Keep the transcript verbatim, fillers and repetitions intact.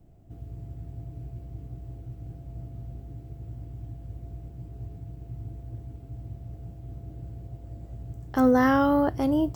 Allow any